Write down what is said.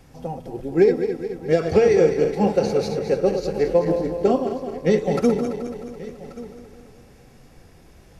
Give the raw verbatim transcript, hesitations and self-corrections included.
Pour doubler, mais après, de trente à soixante-quatorze, ça fait pas beaucoup de temps, mais on double.